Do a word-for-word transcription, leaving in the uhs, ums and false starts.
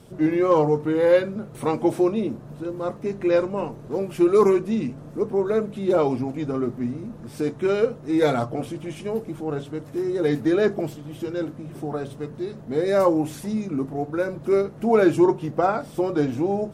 Union européenne, francophonie, c'est marqué clairement. Donc je le redis, le problème qu'il y a aujourd'hui dans le pays, c'est qu'il y a la constitution qu'il faut respecter, il y a les délais constitutionnels qu'il faut respecter, mais il y a aussi le problème que tous les jours qui passent sont des jours